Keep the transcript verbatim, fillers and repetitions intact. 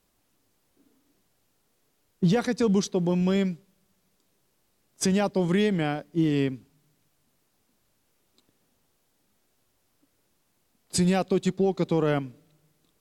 Я хотел бы, чтобы мы, ценя то время и ценя то тепло, которое